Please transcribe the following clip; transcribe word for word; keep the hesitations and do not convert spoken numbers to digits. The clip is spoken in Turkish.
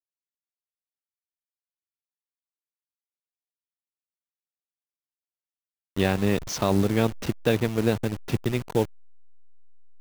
Yani saldırgan tip derken böyle hani tipinin kork